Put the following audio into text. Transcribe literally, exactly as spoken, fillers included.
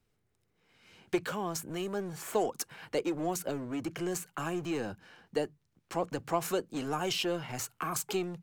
Because Naaman thought that it was a ridiculous idea that the prophet Elisha has asked him